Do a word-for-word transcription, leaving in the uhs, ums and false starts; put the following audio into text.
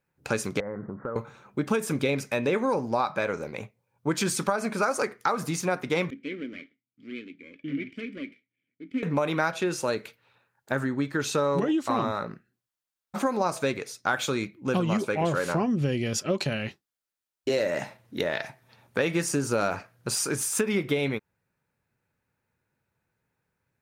play some games. And so we played some games, and they were a lot better than me, which is surprising because I was like, I was decent at the game, but they were like really good. And we played like we played money matches like every week or so. Where are you from? Um, I'm from Las Vegas. I actually live oh, in Las Vegas right now. From Vegas, okay. Yeah, yeah. Vegas is a, a, a city of gaming.